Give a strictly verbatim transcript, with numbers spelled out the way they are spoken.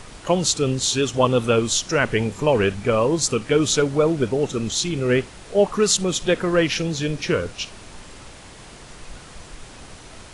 Constance is one of those strapping florid girls that go so well with autumn scenery or Christmas decorations in church.